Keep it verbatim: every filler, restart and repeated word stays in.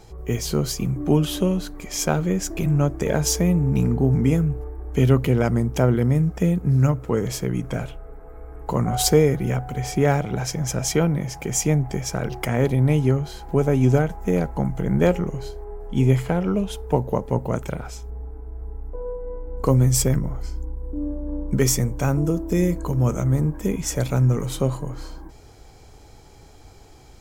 Esos impulsos que sabes que no te hacen ningún bien, pero que lamentablemente no puedes evitar. Conocer y apreciar las sensaciones que sientes al caer en ellos puede ayudarte a comprenderlos y dejarlos poco a poco atrás. Comencemos. Ve sentándote cómodamente y cerrando los ojos.